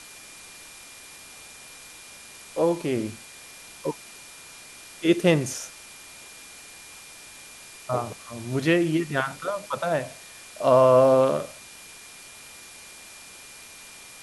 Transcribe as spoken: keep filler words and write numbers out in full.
Okay. ओ Athens. हाँ, हाँ, मुझे ये ध्यान था, पता है। अ